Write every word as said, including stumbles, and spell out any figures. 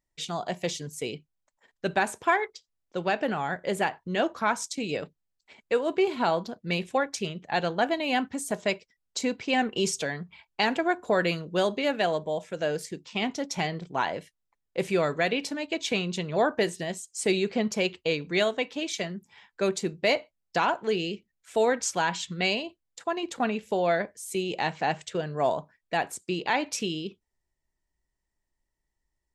efficiency. The best part, the webinar is at no cost to you. It will be held May fourteenth at eleven a m Pacific, two p m Eastern, and a recording will be available for those who can't attend live. If you are ready to make a change in your business so you can take a real vacation, go to bit.ly forward slash May twenty twenty-four C F F to enroll. That's bit